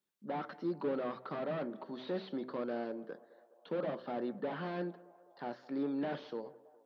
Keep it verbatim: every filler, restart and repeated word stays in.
وقتی گناهکاران کوشش می‌کنند تو را فریب دهند تسلیم نشو.